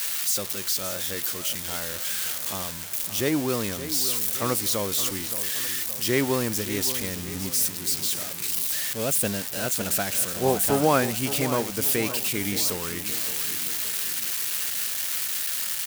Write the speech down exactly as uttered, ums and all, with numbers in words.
Celtics uh, head coaching hire. Um, Jay Williams, I don't know if you saw this tweet. Jay Williams at E S P N needs to lose his job. Well, that's been a, that's been a fact for a well, long time. For one, he came up with the fake K D story.